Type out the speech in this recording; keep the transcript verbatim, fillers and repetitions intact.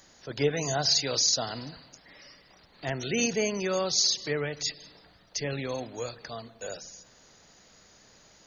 for giving us your Son and leaving your Spirit till your work on earth.